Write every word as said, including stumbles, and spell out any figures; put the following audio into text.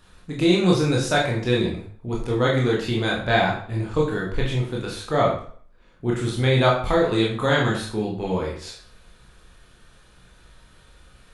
The game was in the second inning, with the regular team at bat and Hooker pitching for the scrub, which was made up partly of grammar school boys.